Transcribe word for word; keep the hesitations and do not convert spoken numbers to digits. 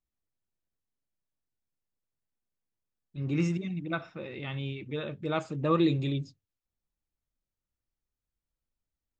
الانجليزي دي يعني بيلعب في يعني بيلعب بيلعب في الدوري الانجليزي.